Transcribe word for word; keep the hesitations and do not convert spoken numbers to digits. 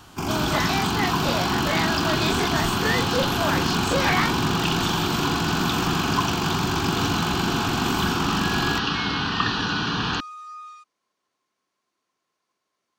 Usa esta terra para ela poder ser bastante forte, será?